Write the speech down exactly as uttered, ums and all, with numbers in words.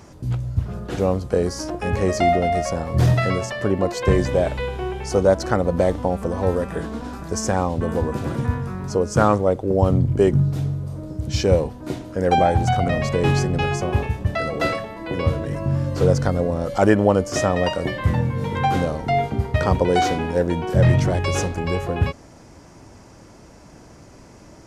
drums, bass, and Casey doing his sound, and it pretty much stays that. So that's kind of a backbone for the whole record, the sound of what we're playing. So it sounds like one big show, and everybody just coming on stage singing that song in a way, you know what I mean? So that's kind of one, I didn't want it to sound like a, you know, compilation. Every, every track is something different.